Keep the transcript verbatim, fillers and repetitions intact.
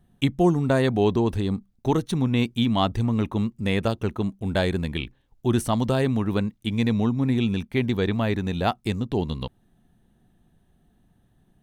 ഇപ്പോൾ ഉണ്ടായ ബോധോദയം കുറച്ചു മുന്നേ ഈ മാധ്യമങ്ങൾക്കും നേതാക്കൾക്കും ഉണ്ടായിരുന്നെങ്കിൽ ഒരു സമുദായം മുഴുവൻ ഇങ്ങനെ മുൾമുനയിൽ നിൽക്കേണ്ടി വരുമായിരുന്നില്ല എന്ന് തോന്നുന്നു